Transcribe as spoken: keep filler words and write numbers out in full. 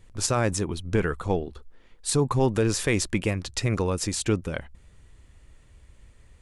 Besides, it was bitter cold, so cold that his face began to tingle as he stood there.